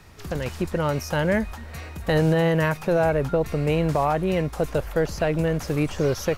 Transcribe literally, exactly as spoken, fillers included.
and I keep it on center. And then after that, I built the main body and put the first segments of each of the six